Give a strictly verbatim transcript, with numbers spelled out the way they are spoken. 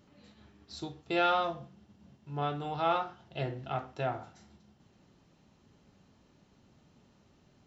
Suppiah Manohar and Atal